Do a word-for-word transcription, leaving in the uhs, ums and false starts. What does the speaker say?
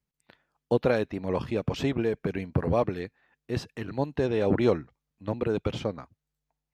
Otra etimología posible, pero improbable, es el monte de Auriol, nombre de persona.